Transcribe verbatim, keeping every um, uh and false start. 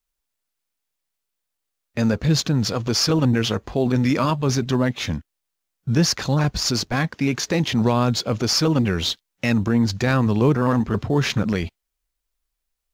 and the pistons of the cylinders are pulled in the opposite direction. This collapses back the extension rods of the cylinders, and brings down the loader arm proportionately.